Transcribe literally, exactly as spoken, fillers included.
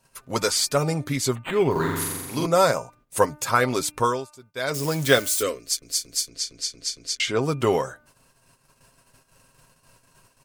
with a stunning piece of jewelry. Blue Nile, from timeless pearls to dazzling gemstones. Chill Adore.